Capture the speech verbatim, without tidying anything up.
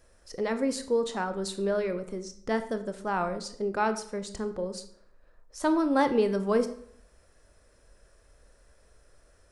and every school child was familiar with his Death of the Flowers and God's First Temples. Someone lent me the voice